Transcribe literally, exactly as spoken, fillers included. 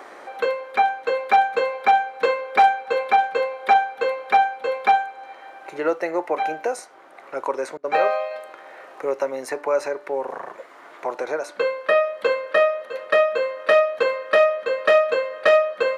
Aquí yo lo tengo por quintas, el acorde es un do menor, pero también se puede hacer por, por terceras.